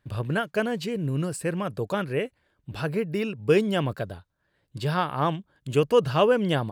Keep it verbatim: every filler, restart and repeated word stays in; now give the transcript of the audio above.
ᱵᱷᱟᱵᱱᱟᱜ ᱠᱟᱱᱟ ᱡᱮ ᱱᱩᱱᱟᱹᱜ ᱥᱮᱨᱢᱟ ᱫᱳᱠᱟᱱ ᱨᱮ ᱵᱷᱟᱜᱮ ᱰᱤᱞ ᱵᱟᱹᱧ ᱧᱟᱢ ᱟᱠᱟᱫᱟ ᱡᱟᱦᱟᱸ ᱟᱢ ᱡᱚᱛᱚ ᱫᱷᱟᱣ ᱮᱢ ᱧᱟᱢᱟ ᱾